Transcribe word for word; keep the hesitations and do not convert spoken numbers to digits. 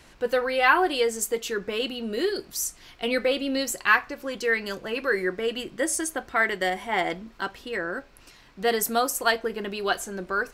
But the reality is, is that your baby moves, and your baby moves actively during a labor. Your baby, this is the part of the head up here that is most likely going to be what's in the birth